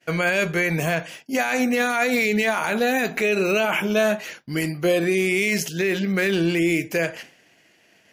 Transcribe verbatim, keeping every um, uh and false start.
ما بينها يا عيني عيني على كل رحلة من باريس للمليتة.